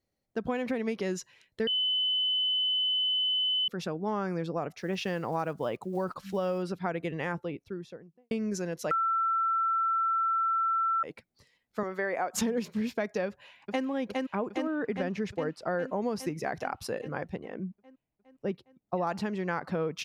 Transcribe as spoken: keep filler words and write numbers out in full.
the point I'm trying to make is there for so long, there's a lot of tradition, a lot of like workflows of how to get an athlete through certain things. And it's like, like from a very outsider's perspective, and like, and outdoor and, adventure and, sports are and, almost and, the exact opposite in my opinion. Like a lot of times you're not coached.